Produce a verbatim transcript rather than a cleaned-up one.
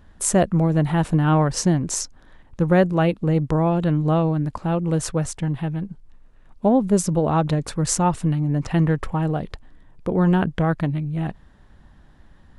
Set more than half an hour since, the red light lay broad and low in the cloudless western heaven. All visible objects were softening in the tender twilight, but were not darkening yet.